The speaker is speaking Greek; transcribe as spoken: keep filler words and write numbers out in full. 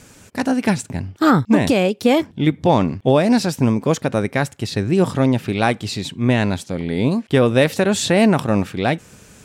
Καταδικάστηκαν. Α, οκ, ναι. okay, και. Λοιπόν, ο ένας αστυνομικός καταδικάστηκε σε δύο χρόνια φυλάκισης με αναστολή και ο δεύτερος σε ένα χρόνο φυλάκισης.